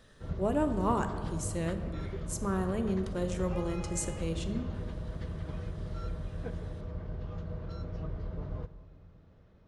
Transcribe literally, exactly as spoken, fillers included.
"What a lot," he said, smiling in pleasurable anticipation.